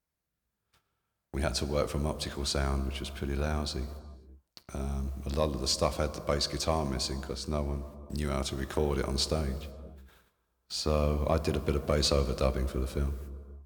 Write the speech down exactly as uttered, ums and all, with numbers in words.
We had to work from optical sound, which was pretty lousy. Um, a lot of the stuff had the bass guitar missing because no one knew how to record it on stage. So I did a bit of bass overdubbing for the film.